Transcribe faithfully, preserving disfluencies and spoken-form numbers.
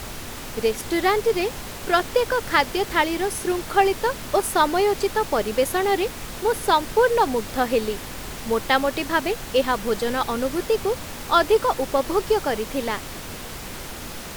Restaurant रे प्रत्येक खाद्य थालीर शृंखलित और समयोचित परिवेषण रे मु संपूर्ण मुग्ध हेली। मोटामोटी भावे एहा भोजन अनुभूति को अधिक उपभोग्य करिथिला।